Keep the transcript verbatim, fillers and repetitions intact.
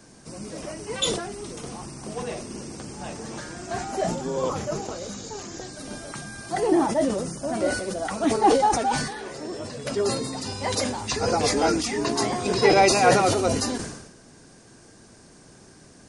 大丈夫？なんでやけどな。上手ですか？やってんの？頭とか。生きてる間に頭とかで。